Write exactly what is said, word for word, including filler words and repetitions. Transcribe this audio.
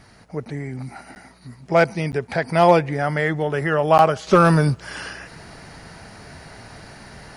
with the blessings of technology, I'm able to hear a lot of sermons